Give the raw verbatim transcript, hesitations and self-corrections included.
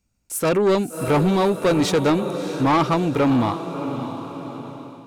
ಸರ್ವಂ ಬ್ರಹ್ಮೋಪನಿಷದಂ ಮಾಹಂ ಬ್ರಹ್ಮ.